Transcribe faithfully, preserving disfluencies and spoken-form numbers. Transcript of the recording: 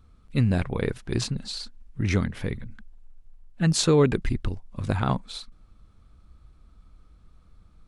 "In that way of business," rejoined Fagin. "And so are the people of the house."